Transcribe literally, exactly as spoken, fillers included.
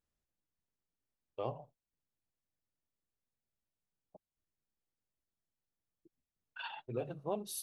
اه. في الاخر خالص.